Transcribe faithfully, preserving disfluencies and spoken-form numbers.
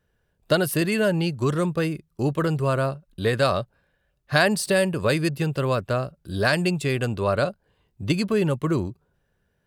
తన శరీరాన్ని గుర్రంపై ఊపడం ద్వారా లేదా హ్యాండ్స్టాండ్ వైవిధ్యం తర్వాత ల్యాండింగ్ చేయడం ద్వారా దిగిపోయినప్పుడు.